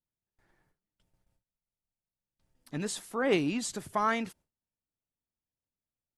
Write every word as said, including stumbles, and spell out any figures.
And this phrase, to find